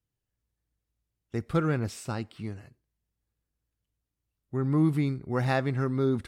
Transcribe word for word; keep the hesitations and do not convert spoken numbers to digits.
They put her in a psych unit. We're moving, we're having her moved